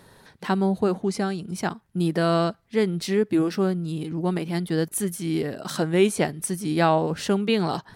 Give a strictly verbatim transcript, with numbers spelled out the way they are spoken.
他们会互相影响你的认知。比如说你如果每天觉得自己很危险，自己要生病了，